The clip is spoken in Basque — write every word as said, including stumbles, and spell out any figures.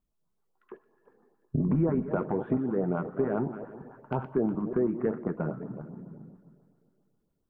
Bi aita posibleen artean hazten dute ikerketa.